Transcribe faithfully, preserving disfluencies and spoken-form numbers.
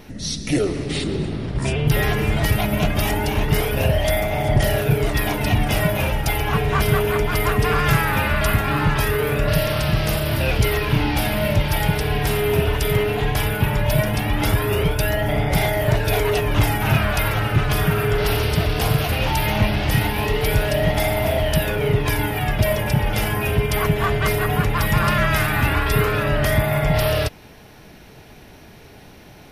Skill